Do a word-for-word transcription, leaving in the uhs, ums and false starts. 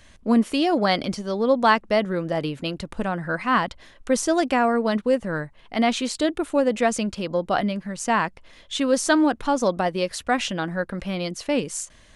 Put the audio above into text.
When Thea went into the little black bedroom that evening to put on her hat, Priscilla Gower went with her, and as she stood before the dressing table buttoning her sack, she was somewhat puzzled by the expression on her companion's face.